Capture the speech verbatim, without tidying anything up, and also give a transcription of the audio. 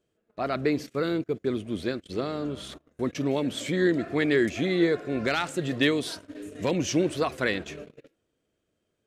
Parabéns, Franca, pelos duzentos anos. Continuamos firme, com energia, com graça de Deus. Vamos juntos à frente.